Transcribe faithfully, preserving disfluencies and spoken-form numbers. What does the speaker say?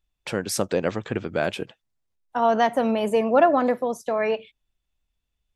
turn to something I never could have imagined. Oh, that's amazing. What a wonderful story.